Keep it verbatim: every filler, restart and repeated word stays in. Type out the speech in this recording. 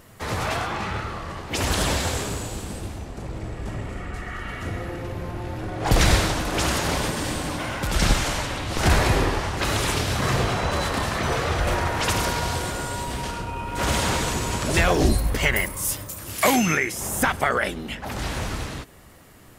No penance, only suffering.